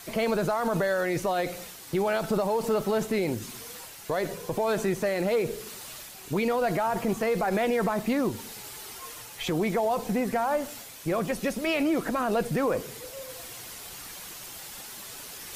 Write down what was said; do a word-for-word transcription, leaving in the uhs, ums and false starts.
came with his armor bearer, and he's like, he went up to the host of the Philistines. Right before this, he's saying, hey, we know that God can save by many or by few. Should we go up to these guys? You know, just, just me and you. Come on, let's do it.